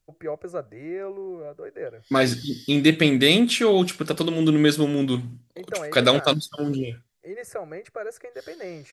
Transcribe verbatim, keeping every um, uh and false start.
o pior pesadelo, a doideira. Mas independente ou, tipo, tá todo mundo no mesmo mundo? Então, tipo, cada um tá, tá no seu mundinho? Inicialmente parece que é independente.